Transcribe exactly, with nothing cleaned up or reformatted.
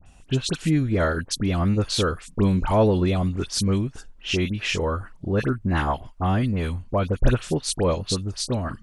Just a few yards beyond the surf boomed hollowly on the smooth, shady shore, littered now, I knew, by the pitiful spoils of the storm.